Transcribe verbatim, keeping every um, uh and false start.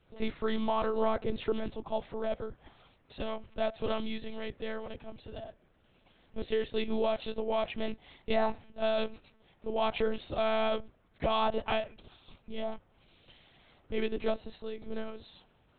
a free modern rock instrumental called Forever. So that's what I'm using right there when it comes to that. But seriously, who watches The Watchmen? Yeah, uh, The Watchers, uh, God, I, yeah, maybe the Justice League, who knows.